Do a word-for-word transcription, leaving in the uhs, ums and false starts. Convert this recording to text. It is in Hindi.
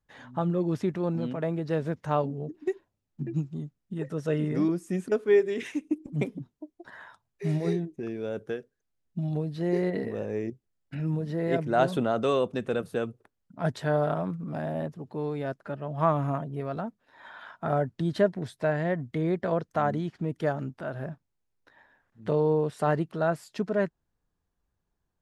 हम लोग उसी टोन में हम्म। पढ़ेंगे जैसे था वो। ये तो सही है। दूसरी सफेदी। मुझ, सही बात है मुझे भाई। मुझे एक अब। लास्ट सुना दो अपनी तरफ से अब। अच्छा, मैं तुमको याद कर रहा हूँ। हाँ हाँ, ये वाला। टीचर पूछता है, डेट और हम्म। तारीख में क्या अंतर है? तो सारी क्लास चुप रहती